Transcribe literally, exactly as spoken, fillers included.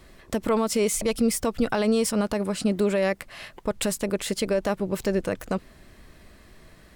Ta promocja jest w jakimś stopniu, ale nie jest ona tak właśnie duża jak podczas tego trzeciego etapu, bo wtedy tak no,